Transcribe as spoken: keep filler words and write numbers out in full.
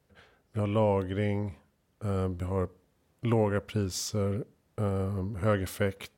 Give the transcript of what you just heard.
Vi har lagring, vi har låga priser, hög effekt